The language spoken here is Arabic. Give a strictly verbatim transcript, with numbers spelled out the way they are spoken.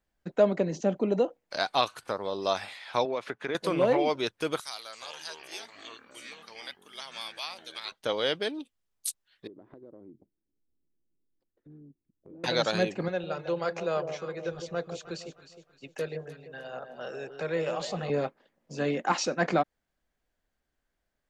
الطعم كان يستاهل كل ده؟ أ أكتر والله، هو فكرته إن والله؟ هو بيتطبخ على نار هادية والمكونات كلّها مع بعض مع التوابل، بيبقى حاجة رهيبة. ده حاجة انا سمعت رهيبة. كمان اللي عندهم اكله مشهوره جدا اسمها الكسكسي. دي بتالي من آه، بالتالي اصلا هي زي احسن اكله